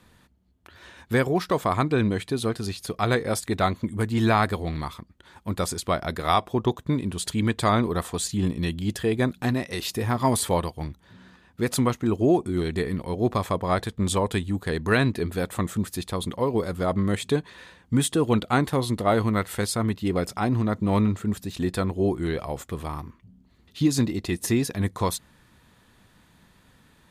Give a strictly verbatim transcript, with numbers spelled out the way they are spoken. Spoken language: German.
Wer Rohstoffe handeln möchte, sollte sich zuallererst Gedanken über die Lagerung machen. Und das ist bei Agrarprodukten, Industriemetallen oder fossilen Energieträgern eine echte Herausforderung. Wer zum Beispiel Rohöl der in Europa verbreiteten Sorte U K Brent im Wert von fünfzigtausend Euro erwerben möchte, müsste rund eintausenddreihundert Fässer mit jeweils hundertneunundfünfzig Litern Rohöl aufbewahren. Hier sind E T Cs eine Kosten.